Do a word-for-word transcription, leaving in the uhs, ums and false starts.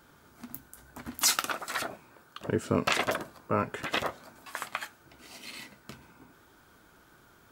Move that back.